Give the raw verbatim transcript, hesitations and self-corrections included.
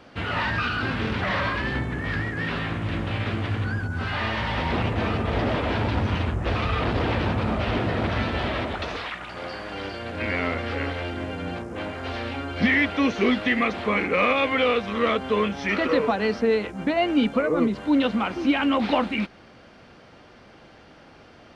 Di tus últimas palabras, ratoncito. ¿Qué te parece? Ven y prueba mis puños marciano, Gordy.